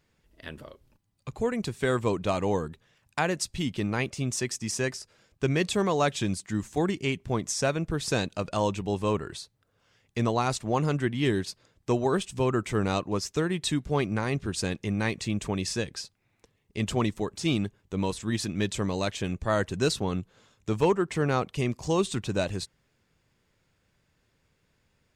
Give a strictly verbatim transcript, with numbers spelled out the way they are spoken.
and vote. According to fair vote dot org, at its peak in nineteen sixty-six, the midterm elections drew forty-eight point seven percent of eligible voters. In the last one hundred years, the worst voter turnout was thirty-two point nine percent in nineteen twenty-six. In twenty fourteen, the most recent midterm election prior to this one, the voter turnout came closer to that historical